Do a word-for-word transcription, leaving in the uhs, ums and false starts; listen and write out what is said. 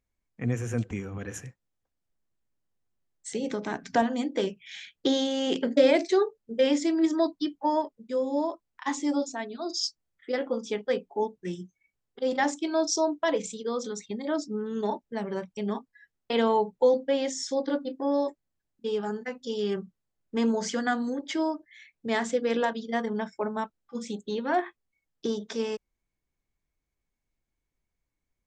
en ese sentido, parece. Sí, total, totalmente. Y de hecho, de ese mismo tipo, yo hace dos años fui al concierto de Coldplay. ¿Me dirás que no son parecidos los géneros? No, la verdad que no. Pero Coldplay es otro tipo de banda que me emociona mucho, me hace ver la vida de una forma positiva y que